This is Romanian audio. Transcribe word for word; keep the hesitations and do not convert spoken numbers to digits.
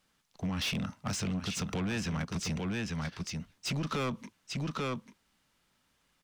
cu mașina, astfel încât să polueze mai puțin. Să polueze mai puțin. Sigur că, sigur că